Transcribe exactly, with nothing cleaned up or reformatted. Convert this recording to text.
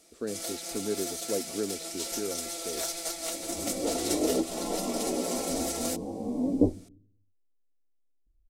Francis permitted a slight grimace to appear on his face.